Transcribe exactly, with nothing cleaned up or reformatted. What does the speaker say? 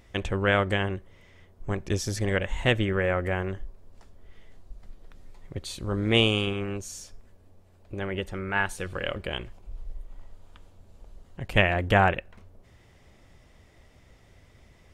into railgun. Went, this is going to go to heavy railgun, which remains, and then we get to massive railgun. Okay, I got it.